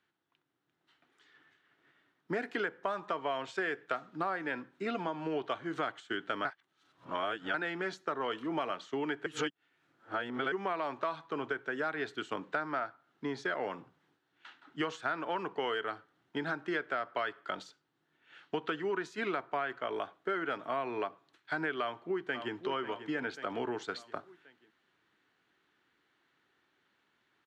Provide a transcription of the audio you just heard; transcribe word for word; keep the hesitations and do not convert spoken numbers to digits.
Merkille pantavaa on se, että nainen ilman muuta hyväksyy tämä. Hän ei mestaroi Jumalan suunnitelmaa. Jumala on tahtonut, että järjestys on tämä, niin se on. Jos hän on koira, niin hän tietää paikkansa. Mutta juuri sillä paikalla, pöydän alla, hänellä on kuitenkin toivo pienestä murusesta.